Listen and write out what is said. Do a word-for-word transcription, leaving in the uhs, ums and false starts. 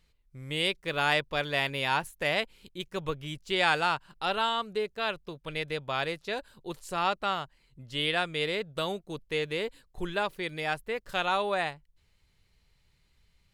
में कराए पर लैने आस्तै इक बगीचे आह्‌ला आरामदेह् घर तुप्पने दे बारे च उत्साहत आं जेह्ड़ा मेरे द'ऊं कुत्तें दे खु'ल्ला फिरने आस्तै खरा होऐ।